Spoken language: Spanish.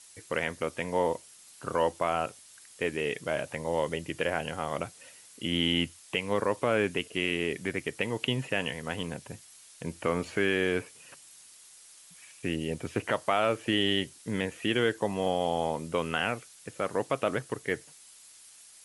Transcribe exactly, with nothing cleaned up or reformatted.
Por ejemplo, tengo ropa desde, vaya, tengo veintitrés años ahora y tengo ropa desde que, desde que tengo quince años, imagínate. Entonces, sí, entonces capaz si me sirve como donar esa ropa, tal vez porque